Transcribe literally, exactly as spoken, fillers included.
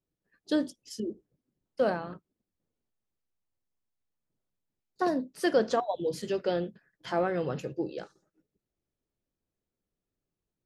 就是对啊，但这个交往模式就跟台湾人完全不一样。